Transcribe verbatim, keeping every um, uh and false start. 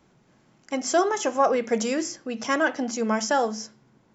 And so much of what we produce we cannot consume ourselves.